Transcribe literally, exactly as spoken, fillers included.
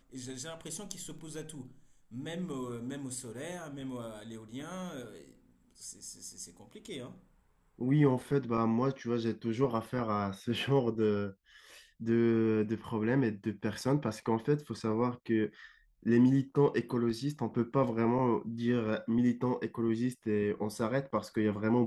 J'ai l'impression qu'il s'oppose à tout. Même, euh, même au solaire, même à l'éolien, euh, c'est c'est- c'est- c'est compliqué, hein. Oui, en fait, bah, moi, tu vois, j'ai toujours affaire à ce genre de, de, de problèmes et de personnes parce qu'en fait, il faut savoir que les militants écologistes, on ne peut pas vraiment dire militants écologistes et on s'arrête parce qu'il y a vraiment